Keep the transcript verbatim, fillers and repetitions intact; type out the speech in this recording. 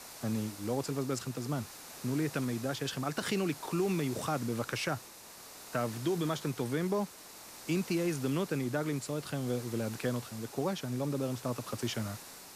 אני לא רוצה לבזבז לכם את הזמן. תנו לי את המידע שיש לכם. אל תכינו לי כלום מיוחד, בבקשה. תעבדו במה שאתם טובים בו. אם תהיה הזדמנות, אני אדאג למצוא אתכם ולעדכן אתכם. וקורה שאני לא מדבר עם סטארט-אפ חצי שנה.